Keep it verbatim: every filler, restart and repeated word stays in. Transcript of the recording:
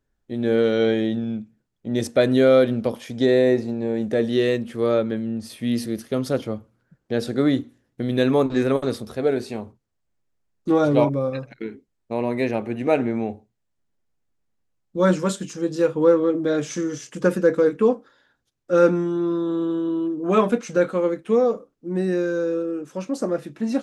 Une, euh, une, une espagnole, une portugaise, une italienne, tu vois, même une suisse ou des trucs comme ça, tu vois. Bien sûr que oui. Même une allemande, les allemandes, elles sont très belles aussi, hein. Ouais, Je ouais, leur, bah. euh, leur langage, j'ai un peu du mal, mais bon. Ouais, je vois ce que tu veux dire. Ouais, ouais, bah, je, suis je suis tout à fait d'accord avec toi. Euh, Ouais, en fait, je suis d'accord avec toi, mais euh, franchement, ça m'a fait plaisir